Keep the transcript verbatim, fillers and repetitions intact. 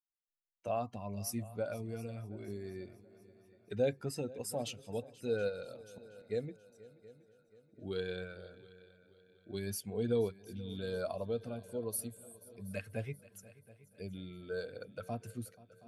قطعت على صيف بقى ويا لهوي. ايديا اتكسرت اصلا عشان خبطت خبطت جامد. و واسمه ايه دوت العربيه طلعت فوق الرصيف، اتدغدغت. ال- دفعت فلوس